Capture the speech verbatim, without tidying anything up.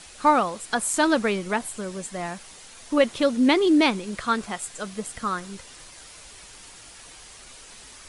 Karls, a celebrated wrestler, was there, who had killed many men in contests of this kind.